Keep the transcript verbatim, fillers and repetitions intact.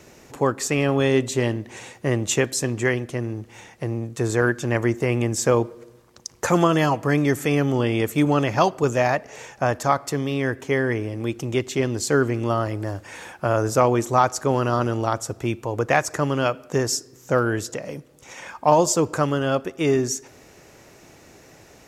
pork sandwich and, and chips and drink and, and dessert and everything. And so come on out, bring your family. If you want to help with that, uh, talk to me or Carrie, and we can get you in the serving line. Uh, uh, there's always lots going on and lots of people. But that's coming up this Thursday. Also coming up is